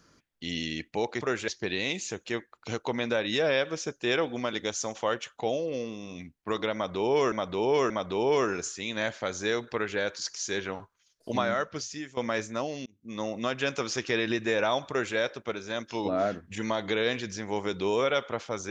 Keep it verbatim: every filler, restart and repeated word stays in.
e pouca projeto experiência, o que eu recomendaria é você ter alguma ligação forte com um programador, amador, amador, assim, né? Fazer projetos que sejam o Sim, maior possível, mas não, não, não adianta você querer liderar um projeto, por exemplo, claro. de uma grande desenvolvedora para fazer